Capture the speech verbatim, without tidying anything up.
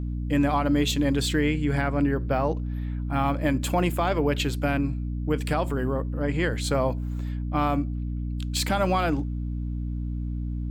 in the automation industry you have under your belt, um, and twenty-five of which has been with Calvary right here. So um, just kind of want to